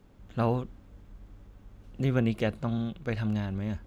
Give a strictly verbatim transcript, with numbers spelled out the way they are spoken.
แล้วนี่วันนี้แกต้องไปทำงานไหมอะ